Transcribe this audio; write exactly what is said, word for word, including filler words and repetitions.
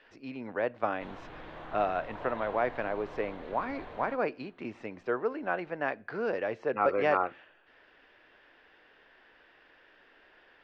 Eating red vines uh, in front of my wife, and I was saying, why why do I eat these things? They're really not even that good. I said, no, but yet not.